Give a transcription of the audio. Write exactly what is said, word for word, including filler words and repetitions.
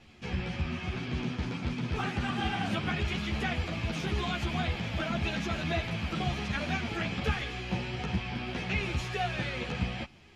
Somebody get your day, single lives away, but I'm gonna try to make the most out of every day.